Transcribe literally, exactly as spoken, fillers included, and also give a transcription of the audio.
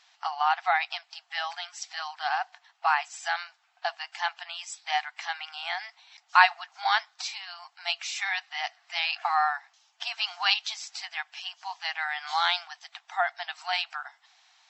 A lot of our empty buildings filled up by some of the companies that are coming in. I would want to make sure that they are giving wages to their people that are in line with the Department of Labor.